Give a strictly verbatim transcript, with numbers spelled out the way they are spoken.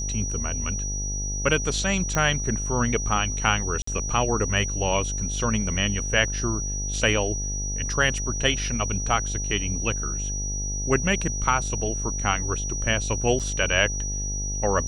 fifteenth Amendment, but at the same time conferring upon Congress the power to make laws concerning the manufacture, sale, and transportation of intoxicating liquors, would make it possible for Congress to pass a Volstead Act or a